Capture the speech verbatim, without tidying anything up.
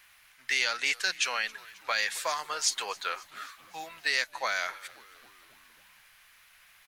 They are later joined by a farmer's daughter, whom they acquire.